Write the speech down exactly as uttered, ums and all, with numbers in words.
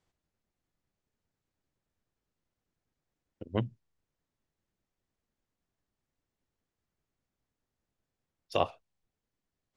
مهم. صح.